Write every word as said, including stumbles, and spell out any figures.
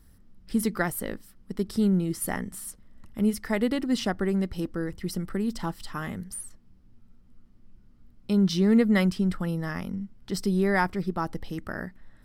He's aggressive, with a keen news sense, and he's credited with shepherding the paper through some pretty tough times. In June of nineteen twenty-nine, just a year after he bought the paper,